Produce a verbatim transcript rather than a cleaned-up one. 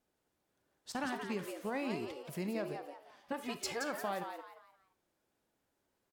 So I don't have to be afraid of any of it. I don't have to be terrified